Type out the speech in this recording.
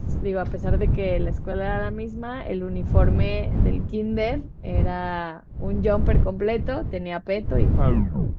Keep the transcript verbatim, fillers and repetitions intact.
digo, a pesar de que la escuela era la misma, el uniforme del kinder era un jumper completo, tenía peto y